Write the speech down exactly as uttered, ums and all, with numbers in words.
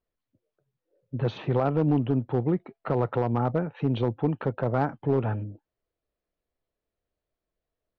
Desfilà damunt d'un públic que l'aclamava fins al punt que acabà plorant.